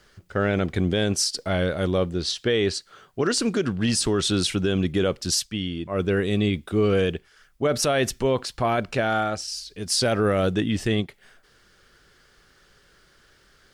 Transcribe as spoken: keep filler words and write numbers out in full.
Corinne, I'm convinced. I, I love this space. What are some good resources for them to get up to speed? Are there any good websites, books, podcasts, et cetera, that you think